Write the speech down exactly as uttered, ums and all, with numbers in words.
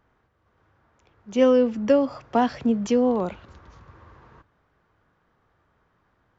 делаю вдох пахнет dior